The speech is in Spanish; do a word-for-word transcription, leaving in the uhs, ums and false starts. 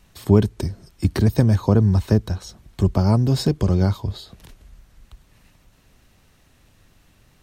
fuerte y crece mejor en macetas, propagándose por gajos.